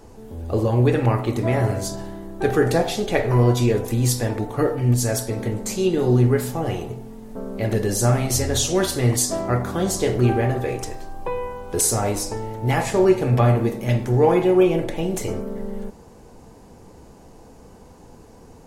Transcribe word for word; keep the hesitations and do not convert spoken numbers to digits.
Along with the market demands, the production technology of these bamboo curtains has been continually refined, and the designs and assortments are constantly renovated. Besides, naturally combined with embroidery and painting,